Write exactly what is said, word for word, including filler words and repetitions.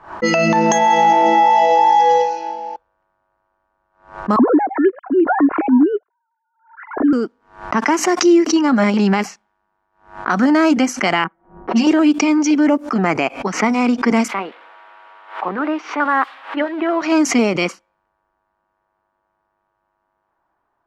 もう高崎行きが参ります。危ないですから、黄色い点字ブロックまでお下がりください。この列車はよん両編成です。